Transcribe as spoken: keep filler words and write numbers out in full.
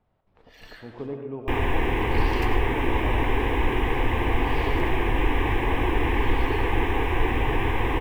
Son collègue Laurent.